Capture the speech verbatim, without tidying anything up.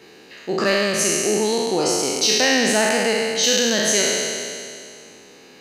Українців у Голокості читаємо закиди щодо національної